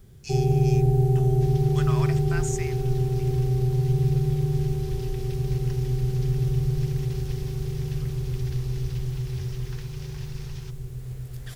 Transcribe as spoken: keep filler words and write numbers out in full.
Y tú, bueno, ahora estás en...